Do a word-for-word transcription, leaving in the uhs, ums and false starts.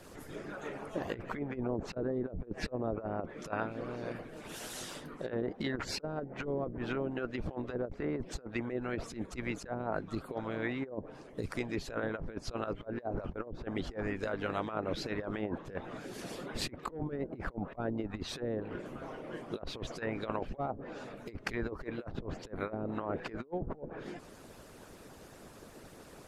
Eh, quindi non sarei la persona adatta. Eh, il saggio ha bisogno di ponderatezza, di meno istintività di come io, e quindi sarei la persona sbagliata. Però se mi chiedi di dargli una mano seriamente, siccome i compagni di Shell la sostengono qua e credo che la sosterranno anche dopo,